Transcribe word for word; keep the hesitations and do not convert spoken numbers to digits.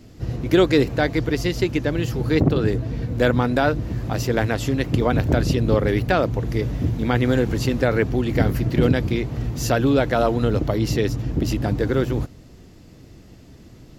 Y creo que destaque presencia y que también es un gesto de, de hermandad hacia las naciones que van a estar siendo revistadas, porque ni más ni menos el presidente de la República anfitriona que saluda a cada uno de los países visitantes. Creo que es un